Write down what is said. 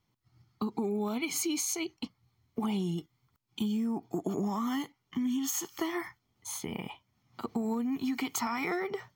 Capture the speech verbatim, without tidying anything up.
What does he say? Wait, you want me to sit there? Say. Wouldn't you get tired?